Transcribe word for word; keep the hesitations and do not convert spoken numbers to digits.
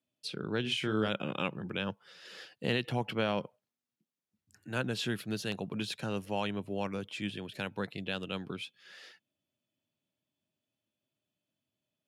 or Register. I, I don't remember now. And it talked about, not necessarily from this angle, but just kind of the volume of water that's using was kind of breaking down the numbers.